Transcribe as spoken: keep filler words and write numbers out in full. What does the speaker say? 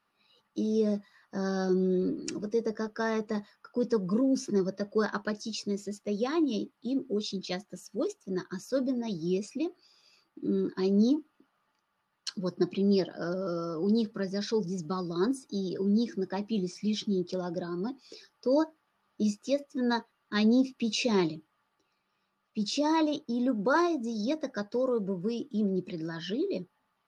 И э, вот это какая-то, какое-то грустное, вот такое апатичное состояние им очень часто свойственно, особенно если э, они... Вот, например, у них произошел дисбаланс, и у них накопились лишние килограммы, то, естественно, они в печали. В печали, и любая диета, которую бы вы им не предложили,